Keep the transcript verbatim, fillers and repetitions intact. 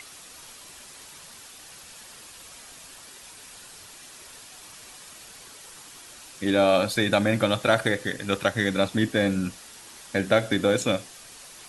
Y lo, sí, también con los trajes que, los trajes que transmiten el tacto y todo eso.